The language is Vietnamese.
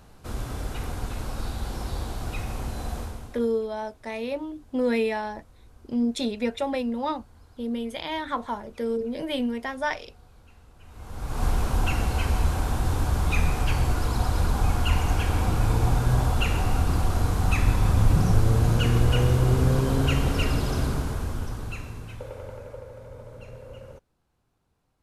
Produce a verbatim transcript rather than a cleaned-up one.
Từ, ờ, cái người, ờ, ừm, chỉ việc cho mình, đúng không? Thì mình sẽ học hỏi từ những gì người ta dạy.